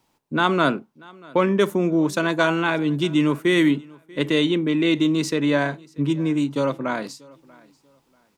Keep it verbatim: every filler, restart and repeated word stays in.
namnal hondefu ngu Sénégal naaɓe jiɗi no feewi ete yimɓe leydi Nigeria gilniri jollof rice